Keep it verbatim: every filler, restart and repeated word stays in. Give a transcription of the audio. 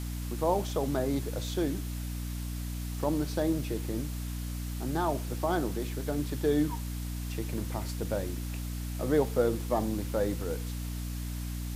We've also made a soup from the same chicken, and now for the final dish we're going to do chicken and pasta bake, a real firm family favourite.